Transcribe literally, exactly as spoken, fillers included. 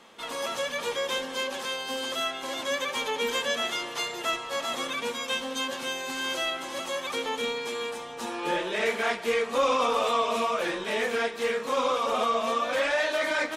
Elega llegó, elega llegó.